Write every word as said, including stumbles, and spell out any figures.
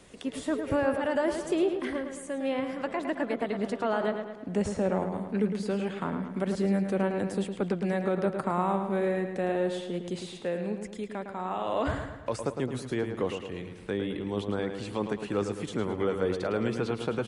Taki przyczep radości. W sumie chyba każda kobieta lubi czekoladę. Deserowa lub z orzechami. Bardziej naturalne, coś podobnego do kawy, też jakieś te nutki kakao. Ostatnio gustuję w gorzkiej. Tutaj można jakiś wątek filozoficzny w ogóle wejść, ale myślę, że przede